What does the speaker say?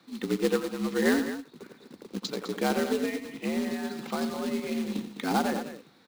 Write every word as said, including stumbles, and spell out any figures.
Did we get everything over here? Looks like we got everything, and finally got it.